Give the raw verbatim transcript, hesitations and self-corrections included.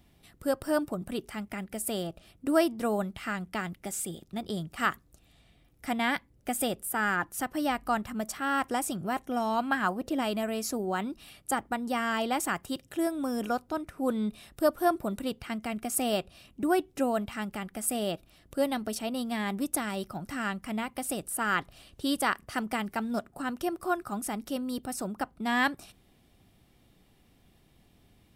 เพื่อเพิ่มผลผลิตทางการเกษตรด้วยโดรนทางการเกษตรนั่นเองค่ะคณะเกษตรศาสตร์ทรัพยากรธรรมชาติและสิ่งแวดล้อมมหาวิทยาลัยนเรศวรจัดบรรยายและสาธิตเครื่องมือลดต้นทุนเพื่อเพิ่มผลผลิตทางการเกษตรด้วยโดรนทางการเกษตรเพื่อนำไปใช้ในงานวิจัยของทางคณะเกษตรศาสตร์ที่จะทำการกำหนดความเข้มข้นของสารเคมีผสมกับน้ำ